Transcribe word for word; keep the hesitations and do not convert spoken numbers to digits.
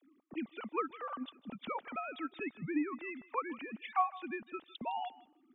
In simpler terms, the Tokenomizer takes video game footage and chops it into small,